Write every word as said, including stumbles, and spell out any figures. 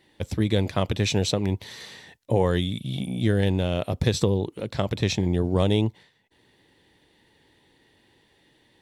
a three gun competition or something, or you're in a, a pistol competition and you're running,